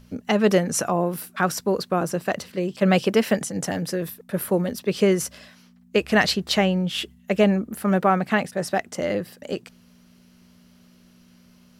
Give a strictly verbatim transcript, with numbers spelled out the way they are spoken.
evidence of how sports bars effectively can make a difference in terms of performance, because it can actually change, again, from a biomechanics perspective, it